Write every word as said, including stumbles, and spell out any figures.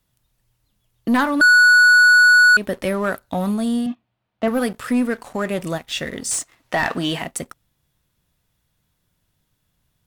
not only, but there were only, there were like pre-recorded lectures that we had to